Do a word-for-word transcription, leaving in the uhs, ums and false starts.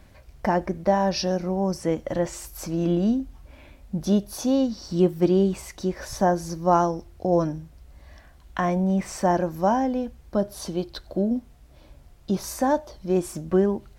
Когда же розы расцвели, детей еврейских созвал он. Они сорвали по цветку, и сад весь был